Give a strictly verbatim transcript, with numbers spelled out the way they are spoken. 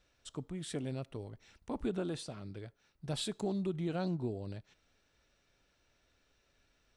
scoprirsi allenatore, proprio da Alessandria, da secondo di Rangone.